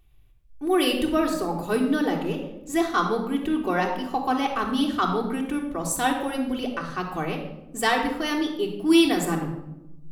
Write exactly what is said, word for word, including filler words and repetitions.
মোৰ এইটো বৰ জঘন্য লাগে যে সামগ্ৰীটোৰ গৰাকীসকলে আমি এই সামগ্ৰীটোৰ প্ৰচাৰ কৰিম বুলি আশা কৰে যাৰ বিষয়ে আমি একোৱেই নাজানো।